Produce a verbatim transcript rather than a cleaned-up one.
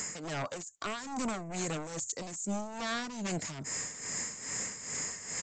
right now is I'm going to read a list, and it's not even complicated.